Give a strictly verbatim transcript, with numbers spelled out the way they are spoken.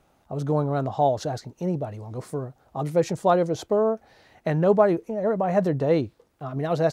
I was going around the halls asking anybody, want to go for an observation flight over a spur? And nobody, you know, everybody had their day. I mean, I was asking